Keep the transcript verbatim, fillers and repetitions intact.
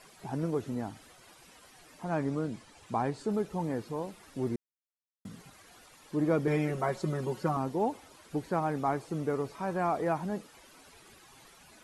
받는 것이냐? 하나님은 말씀을 통해서 우리, 우리가 매일 말씀을 묵상하고 묵상할 말씀대로 살아야 하는